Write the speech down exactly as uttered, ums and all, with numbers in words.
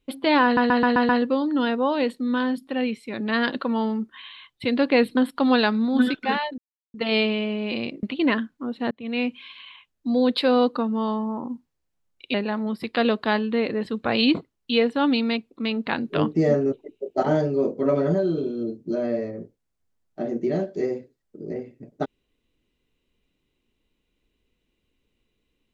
Este al- al- al- álbum nuevo es más tradicional, como siento que es más como la música Mm, de Argentina, o sea, tiene mucho como de la música local de, de su país y eso a mí me, me encantó. entiendo, tipo tango, por lo menos el, la de Argentina es, es